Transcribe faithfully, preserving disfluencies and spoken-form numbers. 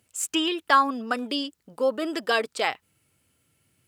Steel town मंडी गोबिंदगढ़ च ऐ।